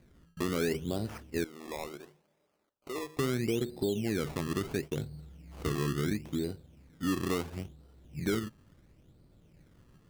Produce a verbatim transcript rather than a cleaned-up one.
Una vez más, es padre. Todos pueden ver cómo la sangre seca se vuelve líquida y roja del